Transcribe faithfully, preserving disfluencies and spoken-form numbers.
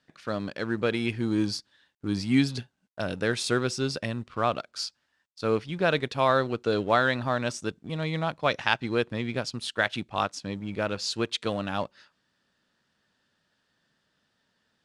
from everybody who is who has used uh, their services and products. So if you got a guitar with the wiring harness that, you know, you're not quite happy with, maybe you got some scratchy pots, maybe you got a switch going out,